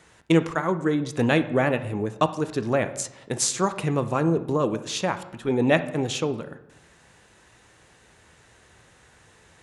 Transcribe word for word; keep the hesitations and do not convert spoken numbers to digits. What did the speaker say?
In a proud rage, the knight ran at him with uplifted lance and struck him a violent blow with the shaft between the neck and the shoulder.